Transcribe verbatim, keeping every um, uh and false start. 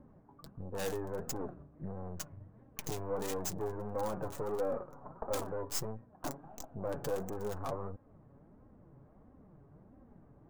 that is a two. Mm, don't worry, this is not a full uh, unboxing, but uh, this is how